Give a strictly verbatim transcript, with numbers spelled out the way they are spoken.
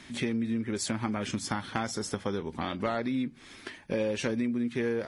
که میدونیم که بسیار هم براشون سخت هست استفاده بکنن. ولی شاید این بودیم که